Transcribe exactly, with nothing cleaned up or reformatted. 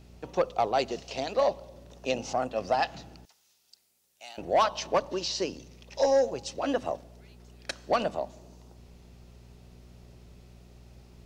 to put a lighted candle in front of that and watch what we see. Oh, it's wonderful. Wonderful.